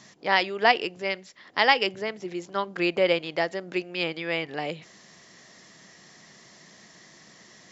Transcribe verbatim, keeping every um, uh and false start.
ya you like exams. I like exams if it's not graded and it doesn't bring me anywhere in life.